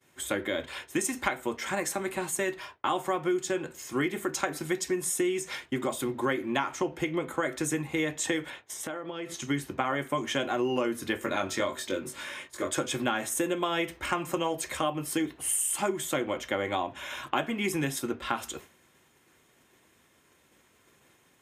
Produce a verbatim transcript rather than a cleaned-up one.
So good. So this is packed full of tranexamic acid, alpha-arbutin, three different types of vitamin C's. You've got some great natural pigment correctors in here too, ceramides to boost the barrier function, and loads of different antioxidants. It's got a touch of niacinamide, panthenol to carbon soothe, so, so much going on. I've been using this for the past